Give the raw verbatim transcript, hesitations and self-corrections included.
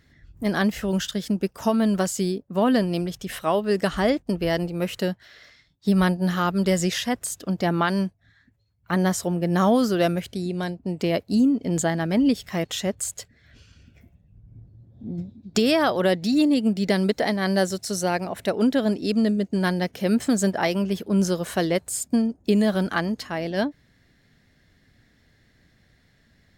in Anführungsstrichen bekommen, was sie wollen. Nämlich die Frau will gehalten werden, die möchte jemanden haben, der sie schätzt, und der Mann andersrum genauso, der möchte jemanden, der ihn in seiner Männlichkeit schätzt. Der oder diejenigen, die dann miteinander sozusagen auf der unteren Ebene miteinander kämpfen, sind eigentlich unsere verletzten inneren Anteile.